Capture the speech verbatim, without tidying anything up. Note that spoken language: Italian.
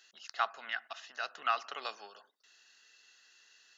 Il capo mi ha affidato un altro lavoro.